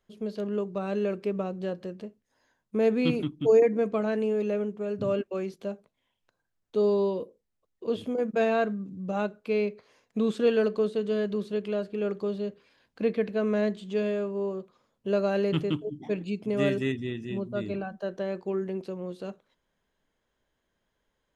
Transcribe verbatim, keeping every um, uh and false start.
उसमें सब लोग बाहर लड़के भाग जाते थे। मैं भी कोएड में पढ़ा नहीं हूँ, इलेवन ट्वेल्थ ऑल बॉयज था। तो उसमें मैं यार भाग के दूसरे लड़कों से जो है, दूसरे क्लास के लड़कों से क्रिकेट का मैच जो है वो लगा लेते थे, फिर जीतने जी वाला जी जी जी समोसा जी। खिलाता था या कोल्ड ड्रिंक समोसा।